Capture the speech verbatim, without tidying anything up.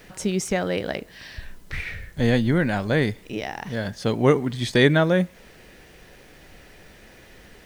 to U C L A, like. Yeah, you were in L A. Yeah. Yeah. So, where did you stay in L A?